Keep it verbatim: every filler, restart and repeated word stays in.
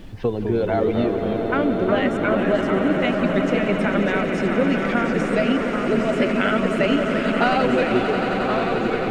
Feeling good. How are you? I'm blessed. I'm blessed. Well, we thank you for taking time out to really conversate. We're going to say conversate uh, with